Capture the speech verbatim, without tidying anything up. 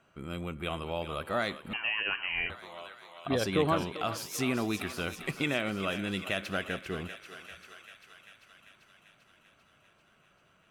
And they went beyond the wall. They're like, all right, I'll, yeah, see, you in a couple, I'll see you in a week or so. You know, and, like, and then he'd catch back up to him.